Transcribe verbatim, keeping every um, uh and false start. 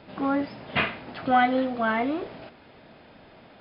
equals twenty-one.